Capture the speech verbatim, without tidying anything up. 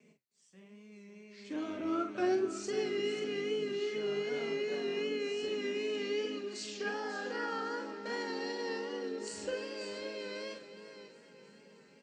Shut up and sing. Shut up and sing.